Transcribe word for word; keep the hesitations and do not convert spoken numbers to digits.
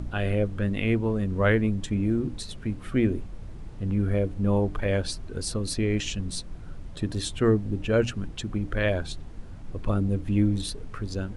I have been able in writing to you to speak freely, and you have no past associations to disturb the judgment to be passed upon the views presented.